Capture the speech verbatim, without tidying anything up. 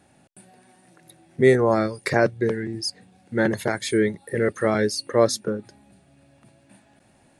Meanwhile, Cadbury's manufacturing enterprise prospered.